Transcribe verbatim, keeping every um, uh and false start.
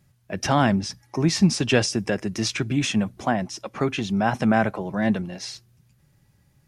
At times, Gleason suggested that the distribution of plants approaches mathematical randomness.